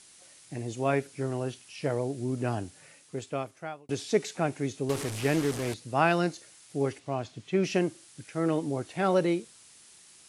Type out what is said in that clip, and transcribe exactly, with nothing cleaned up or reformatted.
and his wife, journalist Cheryl Wu Dun. Christoph traveled to six countries to look at gender-based violence, forced prostitution, maternal mortality,